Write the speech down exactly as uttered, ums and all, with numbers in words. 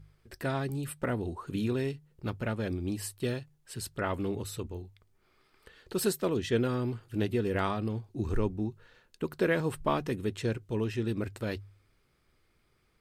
Setkání v pravou chvíli, na pravém místě se správnou osobou. To se stalo ženám v neděli ráno u hrobu, do kterého v pátek večer položili mrtvé